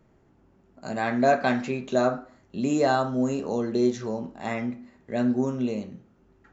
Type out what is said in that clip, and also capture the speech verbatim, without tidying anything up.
Aranda Country Club Lee Ah Mooi Old Age Home and Rangoon Lane